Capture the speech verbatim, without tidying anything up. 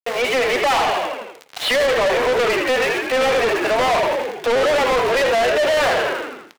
にじゅうにパー違うということを言ってるわけですけども、ところがもうそれが大体ね